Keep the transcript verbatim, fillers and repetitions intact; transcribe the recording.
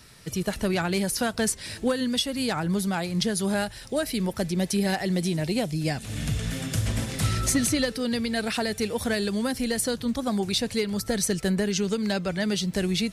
التي تحتوي عليها صفاقس والمشاريع المزمع إنجازها وفي مقدمتها المدينة الرياضية. سلسلة من الرحلات الأخرى المماثلة ستنتظم بشكل مسترسل تندرج ضمن برنامج ترويجي